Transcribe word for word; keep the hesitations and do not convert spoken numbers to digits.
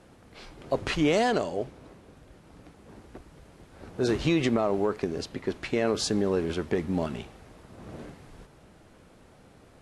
A piano, there's a huge amount of work in this because piano simulators are big money.